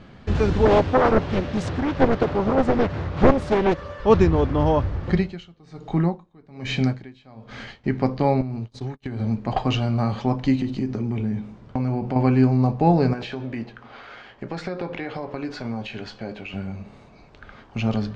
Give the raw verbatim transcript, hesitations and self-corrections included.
Двоє парубків із криками та погрозами гонсили один одного. Крики, что-то за кулек какой-то мужчина кричал. И потом звуки, похожие на хлопки какие-то были. Он его повалил на пол и начал бить. И после этого приехала полиция минут через пять уже, уже разбил.